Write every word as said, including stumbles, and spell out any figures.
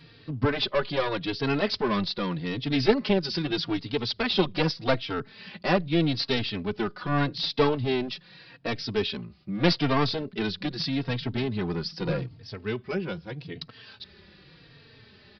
British archaeologist and an expert on Stonehenge, and he's in Kansas City this week to give a special guest lecture at Union Station with their current Stonehenge exhibition. Mister Dawson, it is good to see you. Thanks for being here with us today. It's a real pleasure. Thank you.